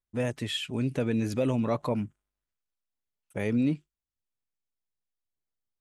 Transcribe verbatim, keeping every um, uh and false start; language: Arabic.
بعتش وانت بالنسبة لهم رقم. فاهمني؟